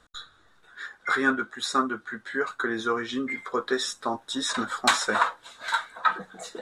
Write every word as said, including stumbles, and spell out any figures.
Rien de plus saint, de plus pur que les origines du protestantisme français.